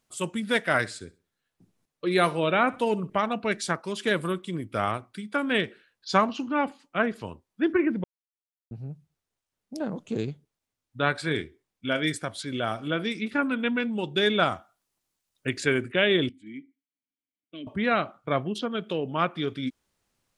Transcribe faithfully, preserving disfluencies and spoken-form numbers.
Στο πι δέκα είσαι. Η αγορά των πάνω από εξακόσια ευρώ κινητά τι ήτανε Samsung iPhone. Δεν υπήρχε τίποτα. Mm-hmm. Ναι, οκ. Okay. Εντάξει. Δηλαδή στα ψηλά. Δηλαδή είχαν ναι μεν μοντέλα εξαιρετικά η ελ τζι, τα οποία τραβούσαν το μάτι ότι